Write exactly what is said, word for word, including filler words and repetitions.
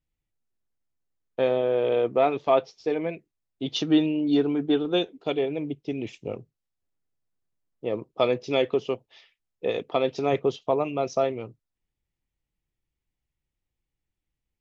Ee, ben Fatih Terim'in iki bin yirmi birde kariyerinin bittiğini düşünüyorum. Ya Panathinaikos'u e, Panathinaikos'u falan ben saymıyorum.